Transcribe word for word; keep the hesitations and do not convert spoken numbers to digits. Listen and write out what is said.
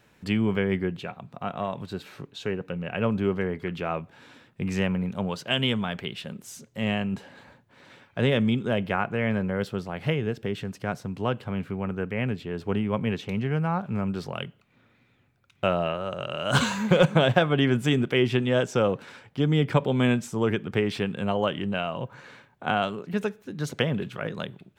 do a very good job. I, I'll just straight up admit, I don't do a very good job examining almost any of my patients. And I think immediately I got there and the nurse was like, hey, this patient's got some blood coming through one of the bandages. What do you want me to change it or not? And I'm just like, uh, I haven't even seen the patient yet. So give me a couple minutes to look at the patient and I'll let you know. Uh, because like just a bandage, right? Like